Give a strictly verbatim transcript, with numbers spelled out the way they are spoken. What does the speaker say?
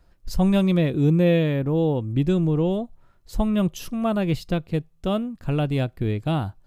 성령님의 은혜로 믿음으로 성령 충만하게 시작했던 갈라디아 교회가